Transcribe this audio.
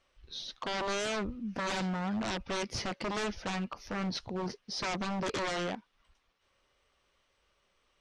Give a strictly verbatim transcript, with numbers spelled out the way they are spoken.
Scola Viamonde operates secular francophone schools serving the area.